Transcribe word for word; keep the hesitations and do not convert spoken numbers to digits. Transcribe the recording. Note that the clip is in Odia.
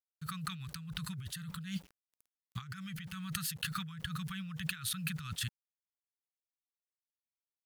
ଶିକ୍ଷକଙ୍କ ମତାମତକୁ ବିଚାରକୁ ନେଇ ଆଗାମୀ ପିତାମାତା ଶିକ୍ଷକ ବୈଠକ ପାଇଁ ମୁଁ ଟିକେ ଆଶଙ୍କିତ ଅଛି।